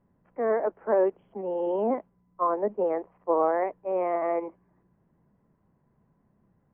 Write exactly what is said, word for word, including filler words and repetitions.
approached me on the dance floor, and